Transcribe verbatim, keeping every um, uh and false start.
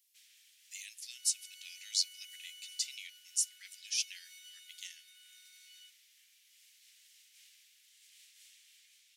The influence of the Daughters of Liberty continued once the Revolutionary War began.